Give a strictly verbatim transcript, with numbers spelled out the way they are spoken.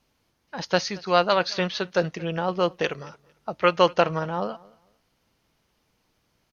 Està situada a l'extrem septentrional del terme, a prop del termenal